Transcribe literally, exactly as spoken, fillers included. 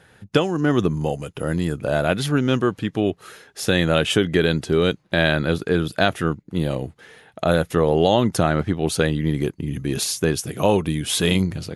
don't remember the moment or any of that. I just remember people saying that I should get into it. And it was, it was after, you know, after a long time of people saying you need to get, you need to be a, they just think, oh, do you sing? I was like,